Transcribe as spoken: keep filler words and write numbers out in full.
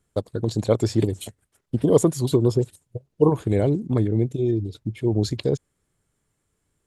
para concentrarte sirve. Y tiene bastantes usos, no sé. Por lo general, mayormente escucho músicas